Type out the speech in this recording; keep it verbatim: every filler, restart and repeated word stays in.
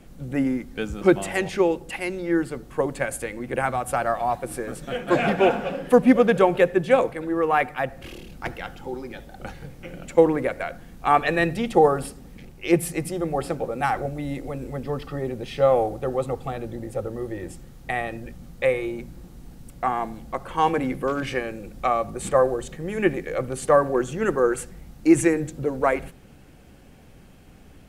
the Business potential model. ten years of protesting we could have outside our offices for people for people that don't get the joke. And we were like, I, I, I totally get that. Yeah. Totally get that. Um, and then Detours, it's it's even more simple than that. When we when when George created the show, there was no plan to do these other movies, and a um, a comedy version of the Star Wars community of the Star Wars universe isn't the right